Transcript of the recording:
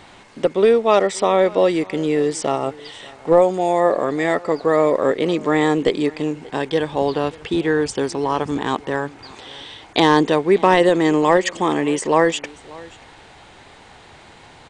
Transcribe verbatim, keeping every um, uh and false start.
The blue water soluble, you can use uh, Grow More or Miracle Grow or any brand that you can uh, get a hold of. Peters, there's a lot of them out there. And uh, we buy them in large quantities, large